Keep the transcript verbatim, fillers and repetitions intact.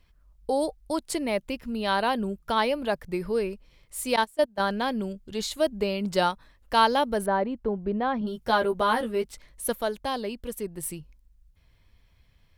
ਉਹ ਉੱਚ ਨੈਤਿਕ ਮਿਆਰਾਂ ਨੂੰ ਕਾਇਮ ਰੱਖਦੇ ਹੋਏ, ਸਿਆਸਤਦਾਨਾਂ ਨੂੰ ਰਿਸ਼ਵਤ ਦੇਣ ਜਾਂ ਕਾਲਾ ਬਜ਼ਾਰੀ ਤੋਂ ਬਿਨਾਂ ਹੀ ਕਾਰੋਬਾਰ ਵਿੱਚ ਸਫ਼ਲਤਾ ਲਈ ਪ੍ਰਸਿੱਧ ਸੀ।